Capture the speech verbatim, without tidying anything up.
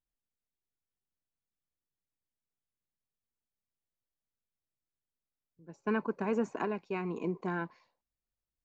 بس انا كنت عايزة اسألك، يعني انت